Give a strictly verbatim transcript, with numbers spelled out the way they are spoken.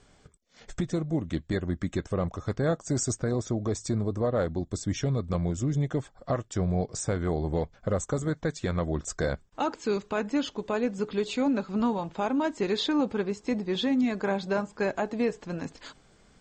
В Петербурге первый пикет в рамках этой акции состоялся у Гостиного двора и был посвящен одному из узников, Артему Савелову, рассказывает Татьяна Вольская. Акцию в поддержку политзаключенных в новом формате решило провести движение «Гражданская ответственность».